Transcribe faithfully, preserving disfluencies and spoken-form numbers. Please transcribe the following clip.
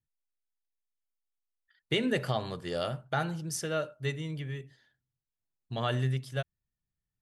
Benim de kalmadı ya. Ben mesela dediğin gibi mahalledekiler